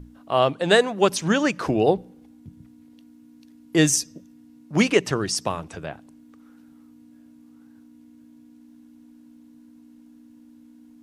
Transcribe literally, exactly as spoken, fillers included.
Um, and then what's really cool is we get to respond to that.